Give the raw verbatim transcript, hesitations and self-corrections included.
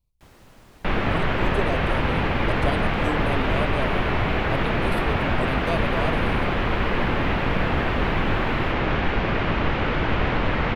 ਕੁਝ ਰਾਜਾਂ ਨੇ ਅਚਾਨਕ ਲੂ ਨਾਲ ਲੈ ਲਿਆ ਹੈ ਅਤੇ ਇਸ ਵਿੱਚ ਮਰਿੰਦਾ ਲਗਾ ਰਹੇ ਹਨ।